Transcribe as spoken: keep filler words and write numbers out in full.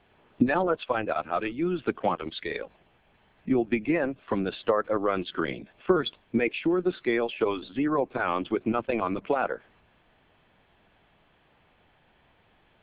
Now let's find out how to use the quantum scale. You'll begin from the Start a Run screen. First, make sure the scale shows zero pounds with nothing on the platter.